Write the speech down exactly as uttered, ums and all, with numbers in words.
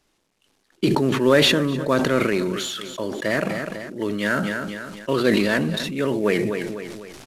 Hi conflueixen quatre rius: el Ter, l'Onyar, el Galligants i el Güell.